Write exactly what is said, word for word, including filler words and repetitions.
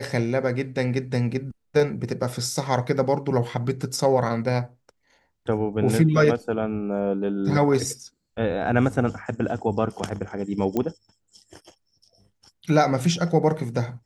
خلابة جدا جدا جدا، بتبقى في الصحراء كده برضو لو حبيت تتصور عندها. طب وفي وبالنسبة اللايت مثلا لل هاوس. آه، انا مثلا احب الاكوا بارك واحب الحاجة دي موجودة. لا، مفيش اكوا بارك في دهب.